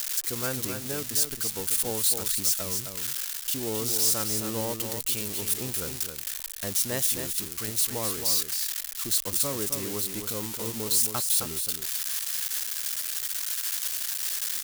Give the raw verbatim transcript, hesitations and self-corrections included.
commanding no despicable force of his own, he was son-in-law to the King of England, and nephew to Prince Maurice, whose authority was become almost absolute.